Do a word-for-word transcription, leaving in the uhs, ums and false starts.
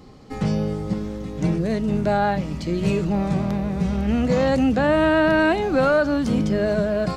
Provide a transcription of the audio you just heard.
Goodbye to you, Juan. Goodbye, Rosita.